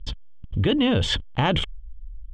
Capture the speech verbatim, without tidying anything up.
Good news. Add